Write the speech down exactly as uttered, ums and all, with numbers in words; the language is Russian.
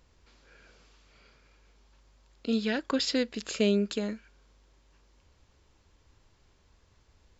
я кушаю печеньки